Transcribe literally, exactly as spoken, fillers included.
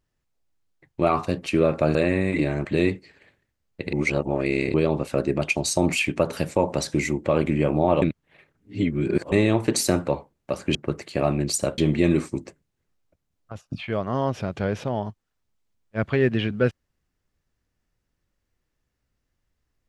Ouais, en fait, tu vois, par exemple, il y a un play et où j'avons et ouais, on va faire des matchs ensemble. Je suis pas très fort parce que je joue pas régulièrement. Alors, il veut- et en fait, c'est sympa parce que j'ai des potes qui ramènent ça. J'aime bien le foot. Ah, c'est sûr, non, non, c'est intéressant, hein. Et après, il y a des jeux de base.